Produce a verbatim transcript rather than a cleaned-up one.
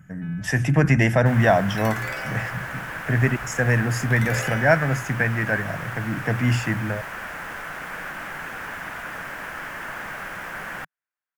Se tipo ti devi fare un viaggio, eh, preferisci avere lo stipendio australiano o lo stipendio italiano? Capi- capisci il...